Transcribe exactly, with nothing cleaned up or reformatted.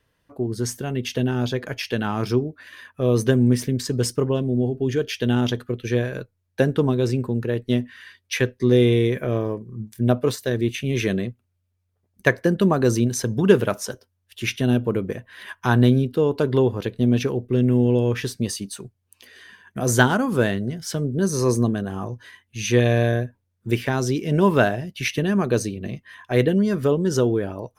ze strany čtenářek a čtenářů. Zde, myslím si, bez problému mohu používat čtenářek, protože tento magazín konkrétně četli v naprosté většině ženy. Tak tento magazín se bude vracet v tištěné podobě. A není to tak dlouho, řekněme, že uplynulo šest měsíců. No a zároveň jsem dnes zaznamenal, že vychází i nové tištěné magazíny a jeden mě velmi zaujal